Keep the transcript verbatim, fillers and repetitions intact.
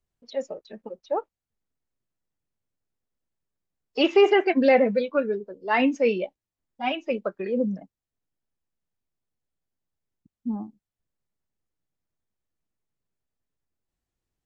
सोचो सोचो सोचो। इसी से सिमिलर है, बिल्कुल बिल्कुल, लाइन सही है। लाइन सही पकड़ी है तुमने। हम्म।